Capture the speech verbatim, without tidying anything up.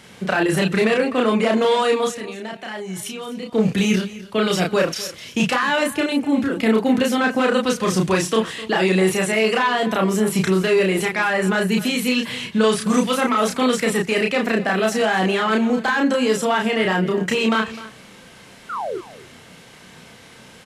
El primero, en Colombia no hemos tenido una tradición de cumplir con los acuerdos, y cada vez que no, incumple, que no cumples un acuerdo, pues por supuesto la violencia se degrada, entramos en ciclos de violencia cada vez más difícil, los grupos armados con los que se tiene que enfrentar la ciudadanía van mutando y eso va generando un clima